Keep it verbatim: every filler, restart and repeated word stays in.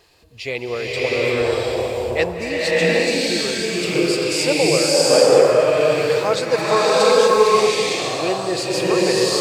January twenty-third. And these two tequilas taste similar, but because of the fermentation time, when this is fermented,